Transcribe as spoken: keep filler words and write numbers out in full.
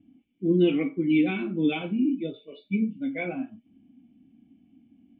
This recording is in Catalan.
On es recollirà l'horari i els festius de cada any.